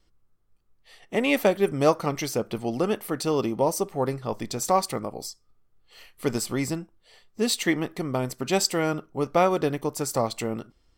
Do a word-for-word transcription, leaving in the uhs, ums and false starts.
Any effective male contraceptive will limit fertility while supporting healthy testosterone levels. For this reason, this treatment combines progesterone with bioidentical testosterone